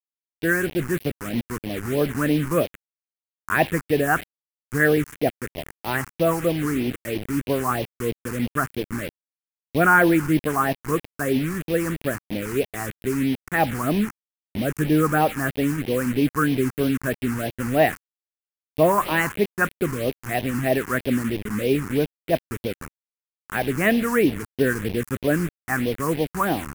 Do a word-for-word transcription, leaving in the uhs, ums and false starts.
Spirit of the Discipline was an award-winning book. I picked it up very skeptical. I seldom read a Deeper Life book that impresses me. When I read Deeper Life books, they usually impress me as being pablum, much ado about nothing, going deeper and deeper and touching less and less. So I picked up the book, having had it recommended to me, with skepticism. I began to read The Spirit of the Discipline and was overwhelmed.